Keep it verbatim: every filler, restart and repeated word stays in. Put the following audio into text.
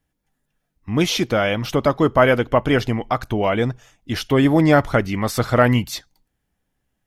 Мы считаем, что такой порядок по-прежнему актуален и что его необходимо сохранить.